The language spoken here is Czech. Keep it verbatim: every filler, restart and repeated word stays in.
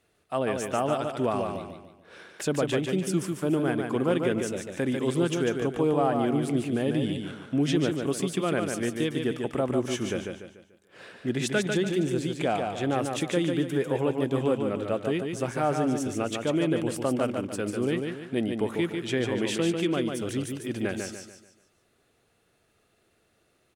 ale je stále aktuální. Třeba Jenkinsův fenomén konvergence, který označuje propojování různých médií, můžeme v prosíťovaném světě vidět opravdu všude. Když tak Jenkins říká, že nás čekají bitvy ohledně dohledu nad daty, zacházení se značkami nebo standardů cenzury, není pochyb, že jeho myšlenky mají co říct i dnes.